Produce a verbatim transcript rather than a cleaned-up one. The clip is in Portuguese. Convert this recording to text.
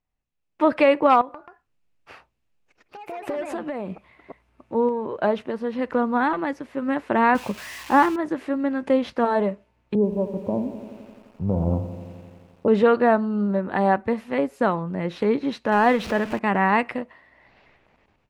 Porque é igual. Pensa bem. O, as pessoas reclamam, ah, mas o filme é fraco. Ah, mas o filme não tem história. E o jogo tem? Não. O jogo é, é a perfeição, né? Cheio de história, história pra caraca.